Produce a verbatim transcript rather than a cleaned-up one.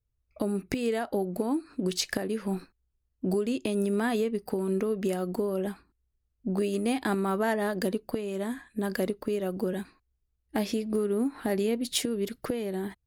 Omupiira ogwo gukikariho guri enyima y'ebikondo bya goora gwine amabara garikwera n'agarikwiragura ahaiguru hariyo ebicu birikwera.